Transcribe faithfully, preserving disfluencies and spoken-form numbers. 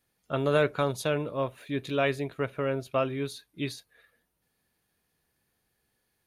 Another concern of utilizing reference values is